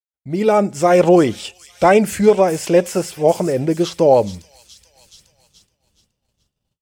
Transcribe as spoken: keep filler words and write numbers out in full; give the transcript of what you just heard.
Milan, sei ruhig. Dein Führer ist letztes Wochenende gestorben.